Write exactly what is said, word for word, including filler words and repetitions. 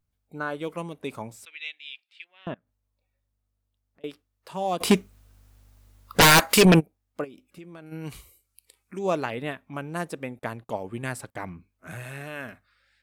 นายกรัฐมนตรีของสวีเดนอีกที่ว่าไอ้ท่อที่ก๊าซที่มันปริที่มันรั่วไหลเนี่ยมันน่าจะเป็นการก่อวินาศกรรมอ่า